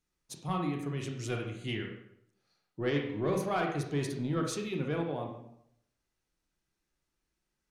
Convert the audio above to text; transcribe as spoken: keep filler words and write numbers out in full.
Upon the information presented here. Ray Grothreich is based in New York City and available on